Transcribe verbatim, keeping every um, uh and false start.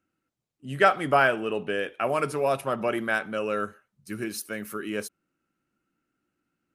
You got me by a little bit. I wanted to watch my buddy Matt Miller do his thing for E S P N.